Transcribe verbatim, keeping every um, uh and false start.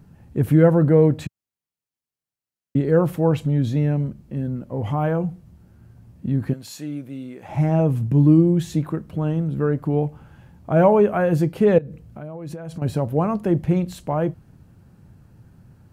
If you ever go to the Air Force Museum in Ohio, you can see the Have Blue secret plane. It's very cool. I always, I, as a kid, I always asked myself, why don't they paint spy